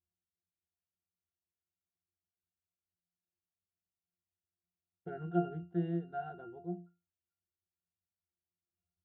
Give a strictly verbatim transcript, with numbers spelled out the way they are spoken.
¿Pero nunca lo viste nada tampoco?